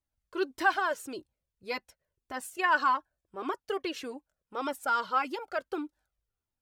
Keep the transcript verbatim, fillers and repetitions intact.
क्रुद्धः अस्मि यत् तस्याः मम त्रुटिषु मम साहाय्यं कर्तुं